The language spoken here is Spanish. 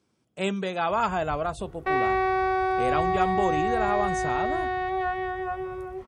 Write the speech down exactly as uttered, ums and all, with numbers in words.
En Vega Baja, el Abrazo Popular era un jamboree de las avanzadas.